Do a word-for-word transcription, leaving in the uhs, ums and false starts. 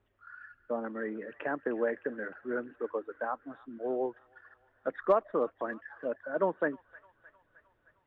Donna Marie. It can't be waked in their rooms because of dampness and mould. It's got to a point that I don't think